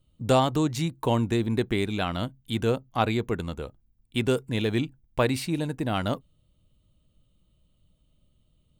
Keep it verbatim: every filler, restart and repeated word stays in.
ദാദോജി കോണ്ട്ദേവിന്റെ പേരിലാണ് ഇത് അറിയപ്പെടുന്നത്, ഇത് നിലവിൽ പരിശീലനത്തിനാണ് .